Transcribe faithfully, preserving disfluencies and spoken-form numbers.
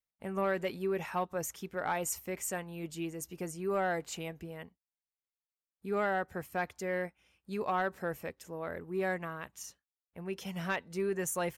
And Lord, that you would help us keep our eyes fixed on you, Jesus, because you are our champion. You are our perfecter. You are perfect, Lord. We are not. And we cannot do this life